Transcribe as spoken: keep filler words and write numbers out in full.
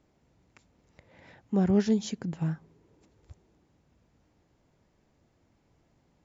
мороженщик два